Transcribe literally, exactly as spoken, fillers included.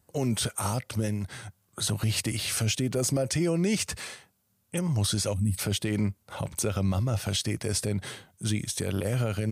und atmen. So richtig versteht das Matteo nicht. Er muss es auch nicht verstehen. Hauptsache Mama versteht es, denn sie ist ja Lehrerin